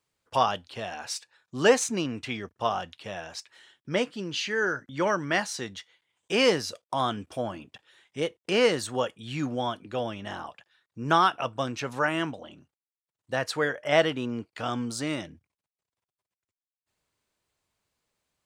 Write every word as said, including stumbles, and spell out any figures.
podcast, listening to your podcast, making sure your message is on point. It is what you want going out, not a bunch of rambling. That's where editing comes in.